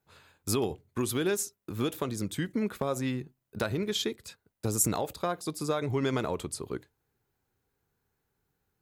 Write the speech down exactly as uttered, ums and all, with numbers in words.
So, Bruce Willis wird von diesem Typen quasi dahin geschickt. Das ist ein Auftrag sozusagen, hol mir mein Auto zurück.